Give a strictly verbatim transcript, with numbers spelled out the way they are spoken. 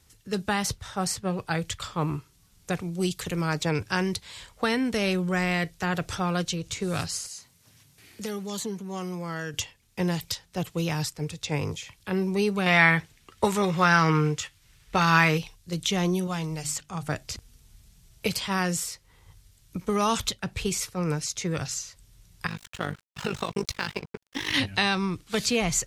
the best possible outcome that we could imagine. And when they read that apology to us, there wasn't one word in it that we asked them to change. And we were overwhelmed by the genuineness of it. It has brought a peacefulness to us after a long time. Yeah. Um, but yes,